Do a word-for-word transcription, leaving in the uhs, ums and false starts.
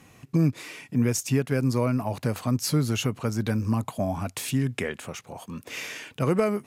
investiert werden sollen. Auch der französische Präsident Macron hat viel Geld versprochen. Darüber